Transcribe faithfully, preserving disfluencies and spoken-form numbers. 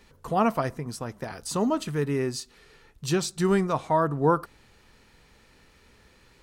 quantify things like that. So much of it is just doing the hard work.